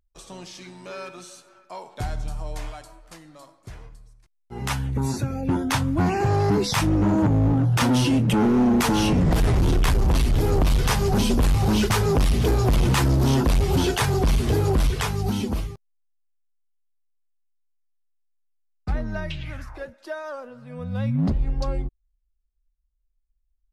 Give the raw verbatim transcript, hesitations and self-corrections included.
She matters. Oh, dodge a hole like a prenup. It's all in the way she moves. What she do, what she do, what she do, what she do, what she do, what she do, what she do, what she do, what she do. I like you to sketch out as you like me, boy.